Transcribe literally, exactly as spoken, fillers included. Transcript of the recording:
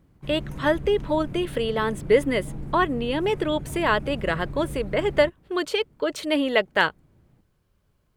एक फलती फूलती freelance business और नियमित रूप से आते ग्राहकों से बेहतर मुझे कुछ नहीं लगता।